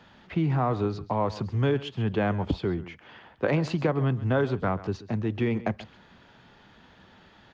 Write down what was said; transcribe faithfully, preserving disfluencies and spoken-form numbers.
P houses are submerged in a dam of sewage. The A N C government knows about this, and they're doing absolutely